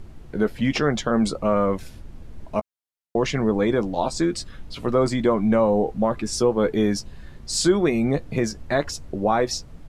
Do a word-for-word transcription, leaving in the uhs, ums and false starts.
the future in terms of abortion-related lawsuits. So for those of you who don't know, Marcus Silva is suing his ex-wife's